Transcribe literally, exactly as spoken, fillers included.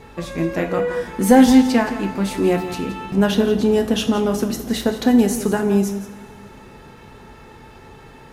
Świętego za życia i po śmierci. W naszej rodzinie też mamy osobiste doświadczenie z cudami